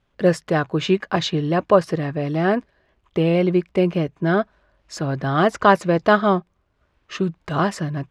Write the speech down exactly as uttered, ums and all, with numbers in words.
रस्त्याकुशीक आशिल्ल्या पसऱ्यावेल्यान तेल विकतें घेतना सदांच कांचवेतां हांव. शुद्ध आसना तें.